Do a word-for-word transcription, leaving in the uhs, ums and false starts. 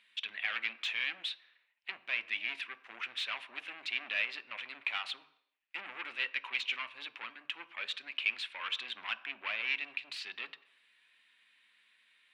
in arrogant terms, and bade the youth report himself within ten days at Nottingham Castle, in order that the question of his appointment to a post in the King's Foresters might be weighed and considered.